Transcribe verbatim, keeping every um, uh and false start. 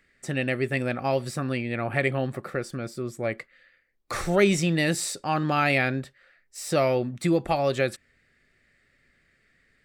and everything. And then all of a sudden, you know, heading home for Christmas, it was like craziness on my end. So do apologize.